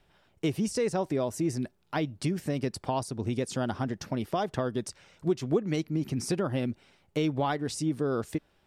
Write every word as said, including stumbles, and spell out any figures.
If he stays healthy all season, I do think it's possible he gets around one hundred twenty-five targets, which would make me consider him a wide receiver or